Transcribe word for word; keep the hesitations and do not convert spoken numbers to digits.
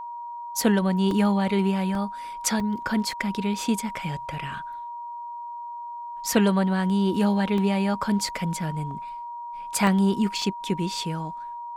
솔로몬이 여호와를 위하여 전 건축하기를 시작하였더라. 솔로몬 왕이 여호와를 위하여 건축한 전은 장이 육십 규빗이요